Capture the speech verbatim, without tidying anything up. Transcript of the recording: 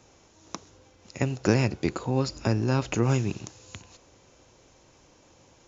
I'm glad because I love driving.